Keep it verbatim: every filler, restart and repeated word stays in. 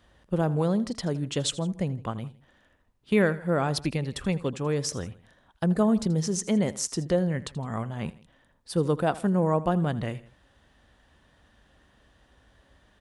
But I'm willing to tell you just one thing, Bunny." Here her eyes began to twinkle joyously. "I'm going to Missus Innett's to dinner tomorrow night, so look out for Nora by Monday."